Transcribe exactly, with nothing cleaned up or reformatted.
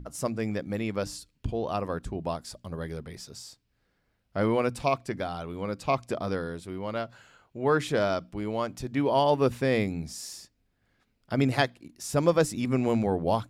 That's something that many of us pull out of our toolbox on a regular basis. Right? We want to talk to God. We want to talk to others. We want to worship. We want to do all the things. I mean, heck, some of us, even when we're walk,